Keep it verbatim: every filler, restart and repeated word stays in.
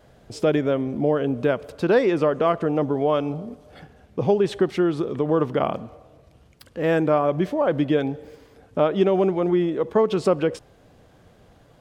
study them more in depth. Today is our doctrine number one, the Holy Scriptures, the Word of God. And uh, before I begin, uh, you know, when, when we approach a subject